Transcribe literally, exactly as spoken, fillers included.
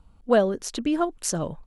Well, it's to be hoped so.